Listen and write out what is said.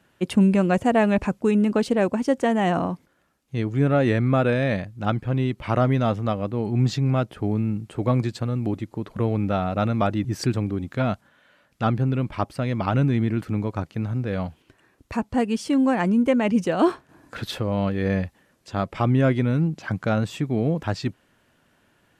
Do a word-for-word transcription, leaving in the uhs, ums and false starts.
존경과 사랑을 받고 있는 것이라고 하셨잖아요. 예, 우리나라 옛말에 남편이 바람이 나서 나가도 음식맛 좋은 조강지천은 못 입고 돌아온다라는 말이 있을 정도니까 남편들은 밥상에 많은 의미를 두는 것 같긴 한데요. 밥하기 쉬운 건 아닌데 말이죠. 그렇죠. 예. 자, 밥 이야기는 잠깐 쉬고 다시